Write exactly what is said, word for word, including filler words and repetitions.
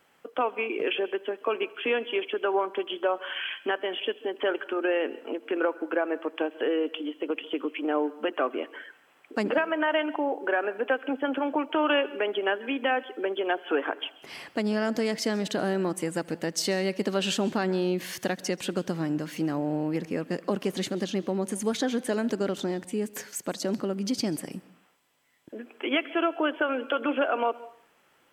gotowi, żeby cokolwiek przyjąć i jeszcze dołączyć do, na ten szczytny cel, który w tym roku gramy podczas trzydziestego trzeciego finału w Bytowie. Pani... Gramy na rynku, gramy w Bytowskim Centrum Kultury, będzie nas widać, będzie nas słychać. Pani Jolanto, ja chciałam jeszcze o emocje zapytać. Jakie towarzyszą Pani w trakcie przygotowań do finału Wielkiej Orkiestry Świątecznej Pomocy, zwłaszcza że celem tegorocznej akcji jest wsparcie onkologii dziecięcej? Jak co roku są to duże emocje.